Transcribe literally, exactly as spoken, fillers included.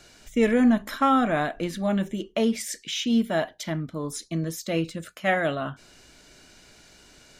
Thirunakara is one of the ace Shiva temples in the state of Kerala.